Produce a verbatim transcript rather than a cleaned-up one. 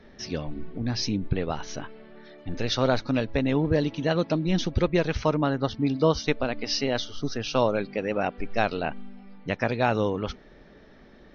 una simple baza. En tres horas con el P N V ha liquidado también su propia reforma de dos mil doce para que sea su sucesor el que deba aplicarla, y ha cargado los